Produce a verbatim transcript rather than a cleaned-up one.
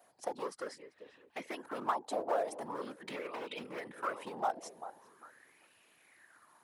said Eustace. "I think we might do worse than leave dear old England for a few months."